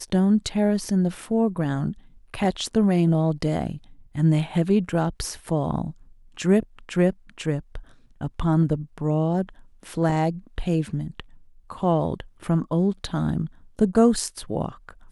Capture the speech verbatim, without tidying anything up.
stone terrace in the foreground catch the rain all day, and the heavy drops fall, drip, drip, drip, upon the broad, flagged pavement, called, from old time, the Ghost's Walk.